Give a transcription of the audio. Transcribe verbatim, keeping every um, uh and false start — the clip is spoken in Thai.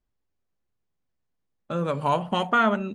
เออแบบหอหอป้ามัน